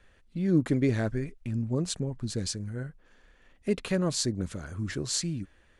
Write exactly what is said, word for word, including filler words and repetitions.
You can be happy in once more possessing her. It cannot signify who shall see you.